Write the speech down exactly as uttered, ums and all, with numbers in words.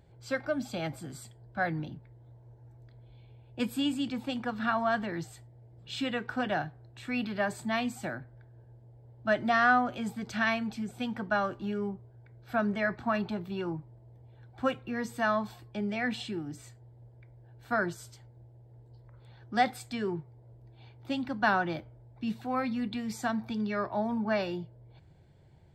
circumstances, pardon me. It's easy to think of how others shoulda, coulda treated us nicer, but now is the time to think about you from their point of view. Put yourself in their shoes first. Let's do. Think about it before you do something your own way